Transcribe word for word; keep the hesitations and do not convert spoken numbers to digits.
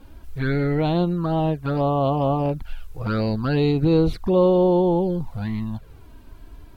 Here and my God, well may this glow